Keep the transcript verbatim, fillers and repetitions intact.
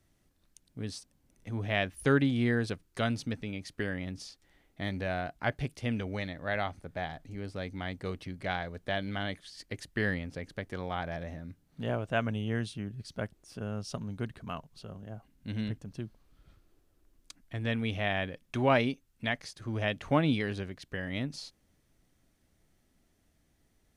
was who had thirty years of gunsmithing experience, and uh, I picked him to win it right off the bat. He was like my go-to guy. With that amount of ex- experience, I expected a lot out of him. Yeah, with that many years, you'd expect uh, something good to come out. So, yeah, mm-hmm. I picked him too. And then we had Dwight next, who had twenty years of experience.